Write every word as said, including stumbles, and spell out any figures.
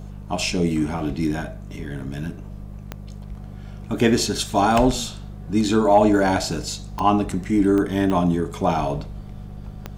I'll show you how to do that here in a minute. Okay, this is files. These are all your assets on the computer and on your cloud.